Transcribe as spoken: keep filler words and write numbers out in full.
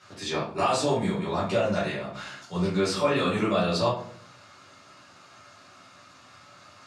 그죠? 라소미오 요거 함께하는 날이에요. 오늘 그 설 연휴를 맞아서